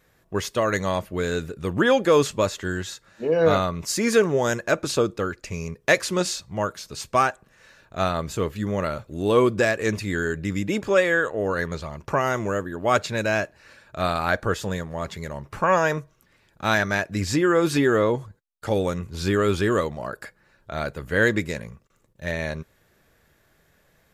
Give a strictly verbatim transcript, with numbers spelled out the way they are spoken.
we're starting off with The Real Ghostbusters, yeah. um, Season one, Episode thirteen, Xmas Marks the Spot. Um, so if you want to load that into your D V D player or Amazon Prime, wherever you're watching it at, uh, I personally am watching it on Prime. I am at the zero zero colon zero zero mark uh, at the very beginning. And